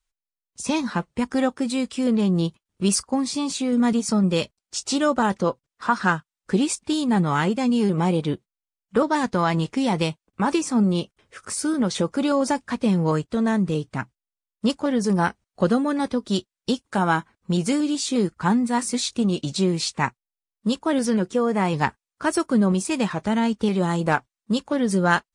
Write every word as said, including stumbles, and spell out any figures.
せんはっぴゃくろくじゅうきゅうねんにウィスコンシン州マディソンで父ロバート、母クリスティーナの間に生まれる。ロバートは肉屋でマディソンに複数の食料雑貨店を営んでいた。ニコルズが子供の時、一家はミズーリ州カンザスシティに移住した。ニコルズの兄弟が家族の店で働いている間、ニコルズは